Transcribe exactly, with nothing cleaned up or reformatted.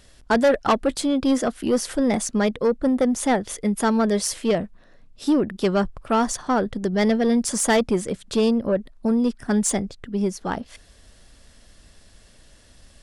Other opportunities of usefulness might open themselves in some other sphere. He would give up Cross Hall to the benevolent societies if Jane would only consent to be his wife.